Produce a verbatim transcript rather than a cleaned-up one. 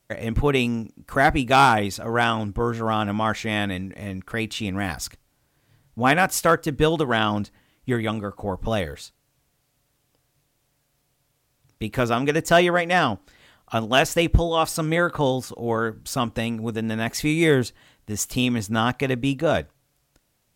and putting crappy guys around Bergeron and Marchand and, and Krejci and Rask? Why not start to build around your younger core players? Because I'm going to tell you right now, unless they pull off some miracles or something within the next few years, this team is not going to be good.